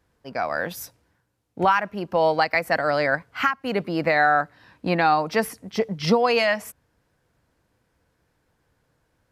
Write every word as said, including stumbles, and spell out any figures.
goers. A lot of people, like I said earlier, happy to be there, you know, just j- joyous.